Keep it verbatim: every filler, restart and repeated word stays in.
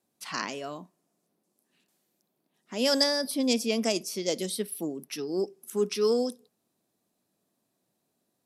财哦。还有呢，春节期间可以吃的就是腐竹，腐竹